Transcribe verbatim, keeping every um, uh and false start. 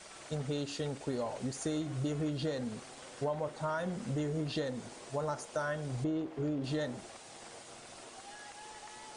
in Haitian Creole. You say Berigen. One more time, Berigen. One last time, Berigen.